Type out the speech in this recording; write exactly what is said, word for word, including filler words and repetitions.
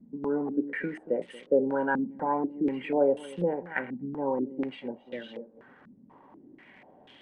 room's acoustics than when I'm trying to enjoy a snack I have no intention of sharing.